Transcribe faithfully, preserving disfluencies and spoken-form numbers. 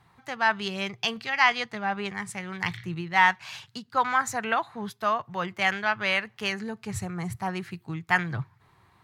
te va bien, en qué horario te va bien hacer una actividad y cómo hacerlo justo volteando a ver qué es lo que se me está dificultando.